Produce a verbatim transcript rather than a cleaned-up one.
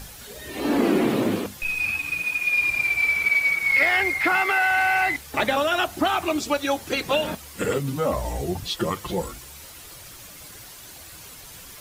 Incoming! I got a lot of problems with you people. And now, Scott Clark.